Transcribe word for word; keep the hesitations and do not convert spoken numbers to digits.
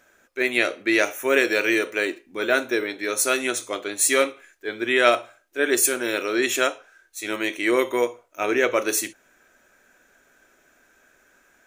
Peña Villafuere de River Plate, volante de veintidós años, contención, tendría tres lesiones de rodilla, si no me equivoco, habría participado